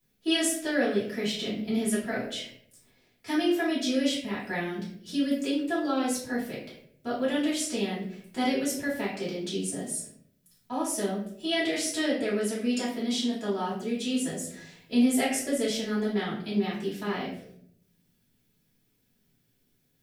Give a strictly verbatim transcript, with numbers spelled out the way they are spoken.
He is thoroughly Christian in his approach. Coming from a Jewish background, he would think the law is perfect, but would understand that it was perfected in Jesus. Also, he understood there was a redefinition of the law through Jesus in his exposition on the Mount in Matthew five.